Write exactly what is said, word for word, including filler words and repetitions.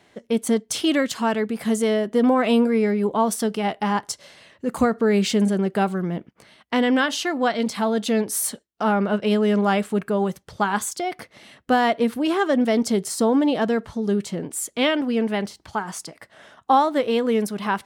it's a teeter-totter because it, the more angrier you also get at the corporations and the government. And I'm not sure what intelligence um, of alien life would go with plastic, but if we have invented so many other pollutants and we invented plastic, all the aliens would have